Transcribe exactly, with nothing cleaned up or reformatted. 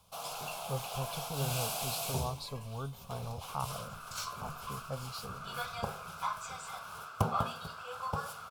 Of particular note is the loss of word final I after heavy syllables.